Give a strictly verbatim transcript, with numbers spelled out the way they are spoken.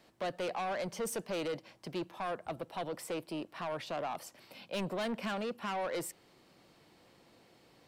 but they are anticipated to be part of the public safety power shutoffs. In Glenn County, power is